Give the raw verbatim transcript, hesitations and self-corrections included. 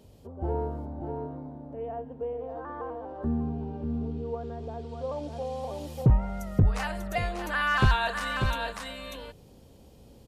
Voy a